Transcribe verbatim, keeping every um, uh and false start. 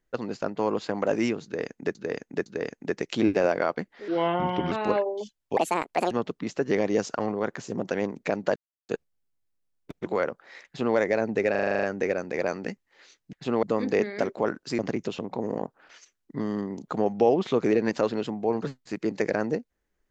donde están todos los sembradíos de, de, de, de, de, de tequila, de agave. Wow. Tú, pues, por, por esa, por esa autopista llegarías a un lugar que se llama también Cantarín del Güero. Es un lugar grande, grande, grande, grande. Es un lugar donde uh-huh. tal cual, sí, cantaritos son como, mmm, como bowls, lo que dirían en Estados Unidos un bowl, un recipiente grande,